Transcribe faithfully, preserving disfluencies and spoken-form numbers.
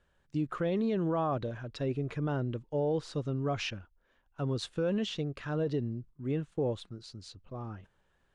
The Ukrainian Rada had taken command of all southern Russia and was furnishing Kaledin reinforcements and supply.